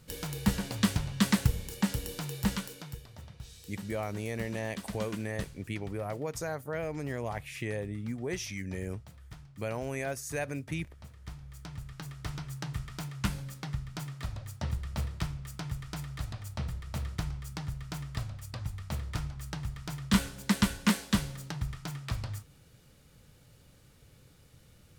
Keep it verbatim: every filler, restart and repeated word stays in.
You could be on the internet quoting it, and people be like, what's that from? And you're like, shit, you wish you knew. But only us seven people.